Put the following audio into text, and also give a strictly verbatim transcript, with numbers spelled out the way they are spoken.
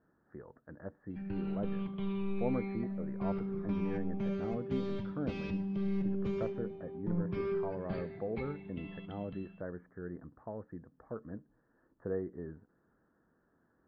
Field, an F C C legend, former chief of the Office of Engineering and Technology, and currently she's a professor at University of Colorado Boulder in the Technology, Cybersecurity, and Policy Department. Today is